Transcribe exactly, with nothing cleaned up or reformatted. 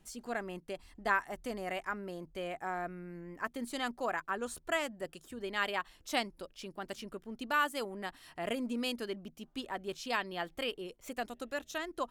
sicuramente da eh, tenere a mente. Um, attenzione ancora allo spread che chiude in area centocinquantacinque punti base, un rendimento del B T P a dieci anni al tre virgola settantotto per cento,